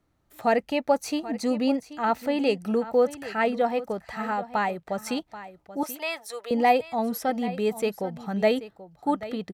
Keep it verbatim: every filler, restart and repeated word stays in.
फर्केपछि जुबिन आफैले ग्लुकोज खाइरहेको थाहा पाएपछि उसले जुबिनलाई औषधि बेचेको भन्दै कुटपिट